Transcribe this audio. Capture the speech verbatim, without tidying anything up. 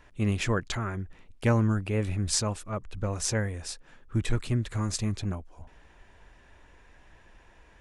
In a short time, Gelimer gave himself up to Belisarius, who took him to Constantinople.